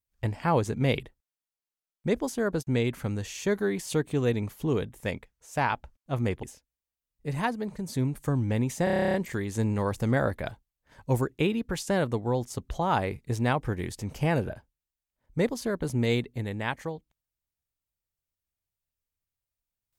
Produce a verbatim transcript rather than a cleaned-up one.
And how is it made? Maple syrup is made from the sugary circulating fluid, think sap, of maples. It has been consumed for many centuries in North America. Over eighty percent of the world's supply is now produced in Canada. Maple syrup is made in a natural